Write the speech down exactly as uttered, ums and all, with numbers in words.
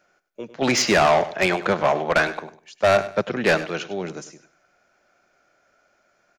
Um policial em um cavalo branco está patrulhando as ruas da cidade.